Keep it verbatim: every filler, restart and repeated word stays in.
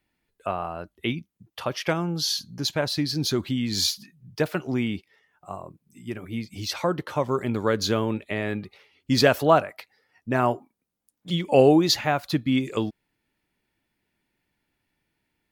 uh, eight touchdowns this past season. So he's definitely, um, you know, he, he's hard to cover in the red zone, and he's athletic. Now, you always have to be a